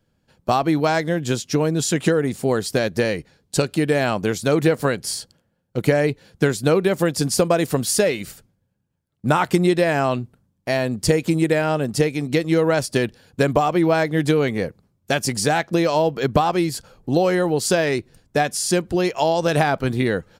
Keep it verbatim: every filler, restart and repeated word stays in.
Bobby Wagner just joined the security force that day. Took you down. There's no difference. Okay? There's no difference in somebody from SAFE knocking you down and taking you down and taking getting you arrested than Bobby Wagner doing it. That's exactly all. Bobby's lawyer will say that's simply all that happened here.